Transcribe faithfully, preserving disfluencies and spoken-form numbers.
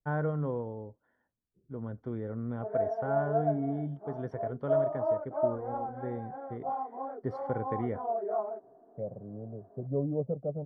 lo, lo mantuvieron apresado y pues le sacaron toda la mercancía que pudo de, de, de su ferretería. Terrible. Pues yo vivo cerca de